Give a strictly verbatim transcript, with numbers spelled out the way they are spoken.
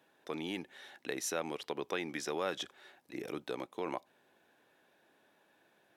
الوطنيين ليس مرتبطين بزواج. ليرد ماكرون